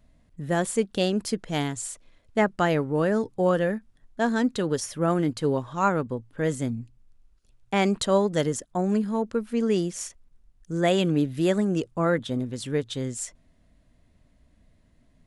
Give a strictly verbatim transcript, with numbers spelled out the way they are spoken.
Thus it came to pass that by a royal order the hunter was thrown into a horrible prison, and told that his only hope of release lay in revealing the origin of his riches.